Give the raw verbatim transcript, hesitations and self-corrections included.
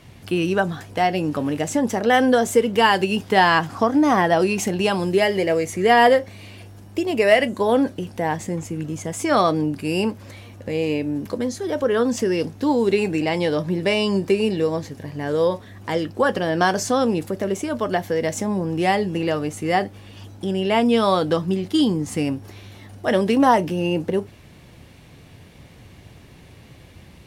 que íbamos a estar en comunicación charlando acerca de esta jornada. Hoy es el Día Mundial de la Obesidad. Tiene que ver con esta sensibilización que eh, comenzó ya por el once de octubre del año dos mil veinte, luego se trasladó al cuatro de marzo y fue establecido por la Federación Mundial de la Obesidad en el año dos mil quince. Bueno, un tema que preocupa